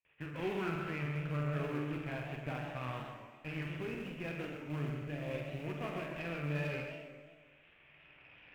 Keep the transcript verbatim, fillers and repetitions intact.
You're over in Fancy Club, over at Lukasik dot com, and you're putting together a group that, when we're talking about M M A,